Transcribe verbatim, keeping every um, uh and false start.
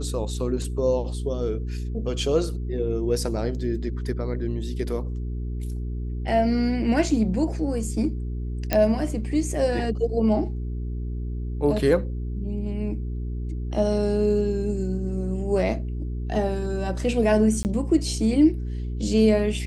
soit, soit le sport, soit euh, autre chose. Et euh, ouais, ça m'arrive de- d'écouter pas mal de musique. Et toi? Euh, moi, je lis beaucoup aussi. Euh, moi, c'est plus euh, des romans. Euh, Ok. hum, euh, ouais. Euh, après, je regarde aussi beaucoup de films. J'ai, euh, je